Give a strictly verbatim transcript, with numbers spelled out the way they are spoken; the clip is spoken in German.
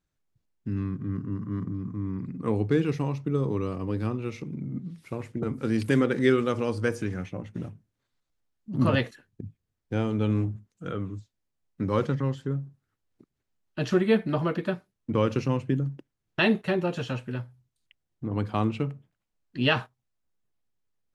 Mm, mm, mm, mm, mm. Europäischer Schauspieler oder amerikanischer Sch- Schauspieler? Also ich nehme mal, gehe davon aus, westlicher Schauspieler. Hm. Korrekt. Ja, und dann ähm, ein deutscher Schauspieler? Entschuldige, nochmal bitte. Ein deutscher Schauspieler? Nein, kein deutscher Schauspieler. Ein amerikanischer? Ja.